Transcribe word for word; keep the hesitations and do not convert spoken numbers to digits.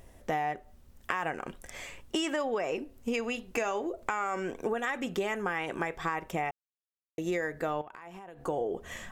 that, I don't know. Either way, here we go. Um, when I began my, my podcast a year ago, I had a goal.